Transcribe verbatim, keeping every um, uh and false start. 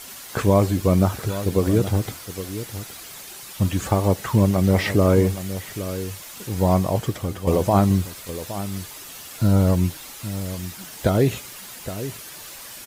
quasi über Nacht repariert hat. Und die Fahrradtouren an der Schlei waren auch total toll. Auf einem ähm, ähm, Deich, Deich